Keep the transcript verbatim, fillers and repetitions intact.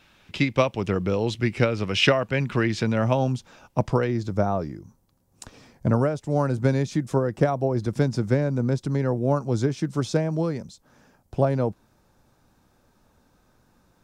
keep up with their bills because of a sharp increase in their home's appraised value. An arrest warrant has been issued for a Cowboys defensive end. The misdemeanor warrant was issued for Sam Williams. Plano